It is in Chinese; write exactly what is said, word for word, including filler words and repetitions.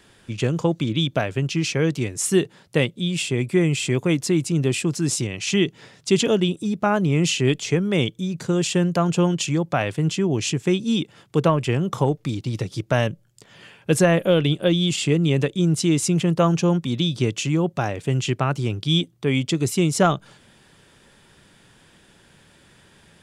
人口比例 百分之十二点四， 但医学院学会最近的数字显示，截至二零一八年时，全美医科生当中只有 百分之五 是非裔，不到人口比例的一半。而在二零二一学年的应届新生当中，比例也只有 百分之八点一。 对于这个现象，